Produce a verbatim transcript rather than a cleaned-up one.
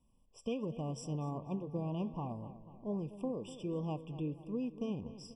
Stay with us in our underground empire. Only first you will have to do three things.